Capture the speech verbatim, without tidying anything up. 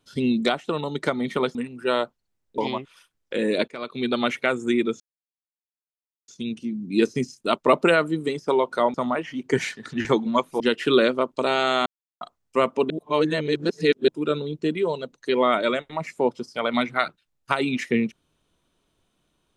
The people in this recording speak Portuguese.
assim, gastronomicamente elas mesmo já formam é, aquela comida mais caseira, assim, que, e assim, a própria vivência local são mais ricas, de alguma forma, já te leva para para poder olhar mesmo essa releitura no interior, né? Porque lá ela é mais forte, assim, ela é mais ra- raiz, que a gente